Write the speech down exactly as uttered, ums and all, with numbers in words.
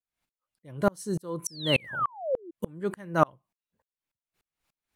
两到四周之内，我们就看到